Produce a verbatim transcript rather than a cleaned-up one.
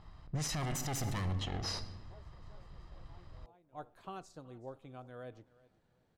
This had its disadvantages. Are constantly working on their education.